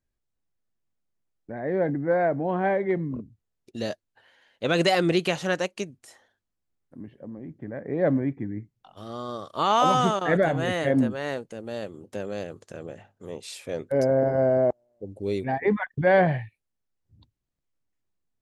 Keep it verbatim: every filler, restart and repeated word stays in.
لعيبك ده مهاجم؟ لا. لعيبك ده امريكي عشان اتاكد. مش امريكي، لا، ايه امريكي دي؟ اه عمرك شفت اه لعيبه تمام امريكان؟ تمام تمام تمام تمام، ماشي فهمت. آه... اوروجواي. لعيبك ده